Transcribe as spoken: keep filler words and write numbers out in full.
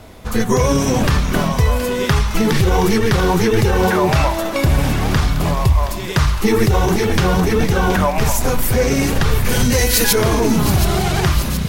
The groove. Here we go, here we go, here we go. Here we go, here we go, here we go. It's the Faith Connection Show.